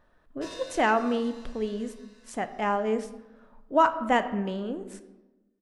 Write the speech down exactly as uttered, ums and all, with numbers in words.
"Would you tell me, please," said Alice, "what that means?"